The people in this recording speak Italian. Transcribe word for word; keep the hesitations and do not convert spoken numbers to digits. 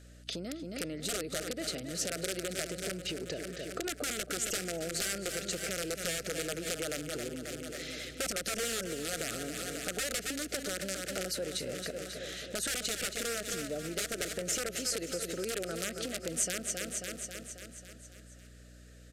macchine che nel giro di qualche decennio sarebbero diventate computer, come quello che stiamo usando per cercare le foto della vita di Alan Turing. Insomma, torniamo a lui, ad Alan. La guerra finita torna alla sua ricerca. La sua ricerca creativa, guidata dal pensiero fisso di costruire una macchina pensante